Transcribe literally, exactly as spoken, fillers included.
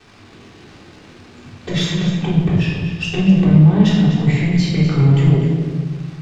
Ты что тупишь? Что не понимаешь, какой фильм тебе кладет?